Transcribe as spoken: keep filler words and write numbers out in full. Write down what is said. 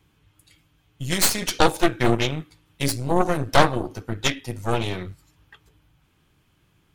Usage of the building is more than double the predicted volume.